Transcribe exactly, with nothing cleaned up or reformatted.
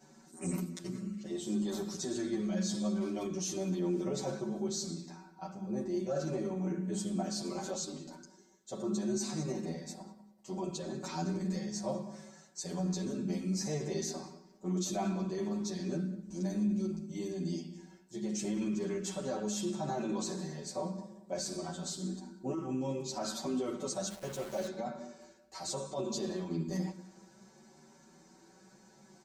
예수님께서 구체적인 말씀과 명령 주시는 내용들을 살펴보고 있습니다. 앞부분에 네 가지 내용을 예수님 말씀을 하셨습니다. 첫 번째는 살인에 대해서, 두 번째는 간음에 대해서, 세 번째는 맹세에 대해서, 그리고 지난번 네 번째는 눈에는 눈, 이에는 이, 이렇게 죄 문제를 처리하고 심판하는 것에 대해서 말씀을 하셨습니다. 오늘 본문 사십삼 절부터 사십팔 절까지가 다섯 번째 내용인데,